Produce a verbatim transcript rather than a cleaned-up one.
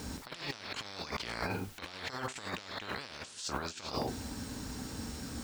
I did not call again, but I heard from Doctor F through his phone.